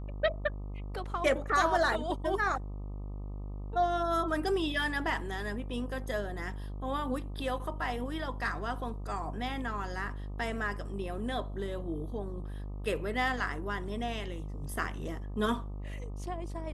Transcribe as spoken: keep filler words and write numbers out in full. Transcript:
กะเพราเก็บค้างหมูกรอบมาหลายรู้ วันแล้ว เออมันก็มีเยอะนะแบบนั้นนะพี่ปิ๊งก็เจอนะเพราะว่าหุ้ยเคี้ยวเข้าไปหุ้ยเรากะว่าคงกรอบแน่นอนละไปมากับเหนียวเนิบเลยหูคงเก็บไว้ได้หลายวันแน่ๆเลยสงสัยอ่ะเนาะ ใช่ใช่